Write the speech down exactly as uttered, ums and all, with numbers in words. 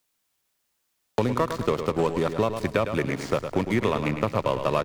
Olin kaksitoistavuotias lapsi Dublinissa, kun Irlannin tasavalta